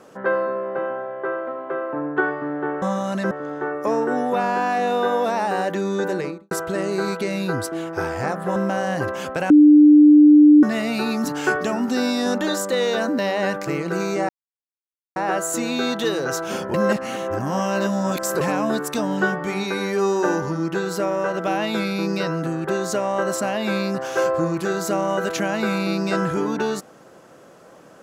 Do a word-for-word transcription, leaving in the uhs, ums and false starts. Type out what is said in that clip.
Oh, why, oh, why do the ladies play games? I have one mind, but I names. Don't they understand that clearly? I, I see just when all it works, how it's gonna be. Oh, who does all the buying and who does all the sighing? Who does all the trying and who does